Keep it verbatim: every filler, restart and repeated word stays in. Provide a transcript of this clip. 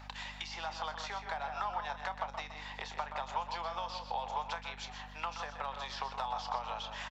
I si la selecció encara no ha guanyat cap partit és perquè els bons jugadors o els bons equips no sempre els hi surten les coses.